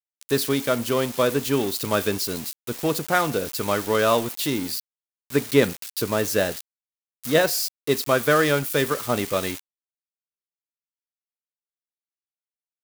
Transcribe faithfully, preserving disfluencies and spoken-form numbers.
This week I'm joined by the Jules to my Vincent, the Quarter Pounder to my Royale with cheese, the Gimp to my Zed. Yes, it's my very own favourite honey bunny.